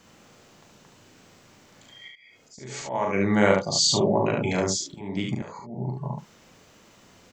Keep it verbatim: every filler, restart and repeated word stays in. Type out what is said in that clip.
Se fadern möta sonen i hans indignation.